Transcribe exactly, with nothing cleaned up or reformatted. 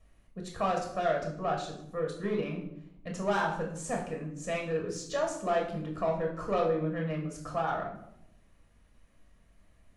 which caused Clara to blush at the first reading, and to laugh at the second, saying that it was just like him to call her Chloe when her name was Clara.